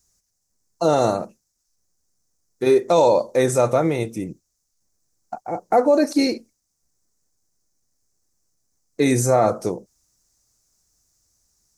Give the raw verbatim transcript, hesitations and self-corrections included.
Ah, é, ó, exatamente. A- Agora que. Exato.